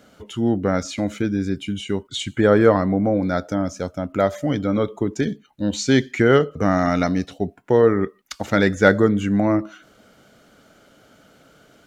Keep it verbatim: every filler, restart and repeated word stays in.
Surtout, ben, si on fait des études sur, supérieures, à un moment, on atteint un certain plafond. Et d'un autre côté, on sait que ben, la métropole, enfin l'Hexagone du moins,